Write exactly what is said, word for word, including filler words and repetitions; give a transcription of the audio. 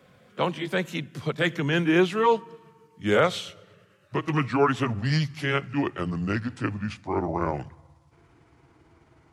Don't you think he'd put, take them into Israel? Yes. But the majority said, we can't do it, and the negativity spread around.